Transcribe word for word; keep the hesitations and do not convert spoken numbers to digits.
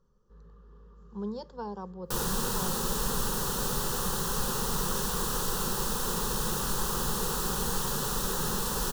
Мне твоя работа не нравится.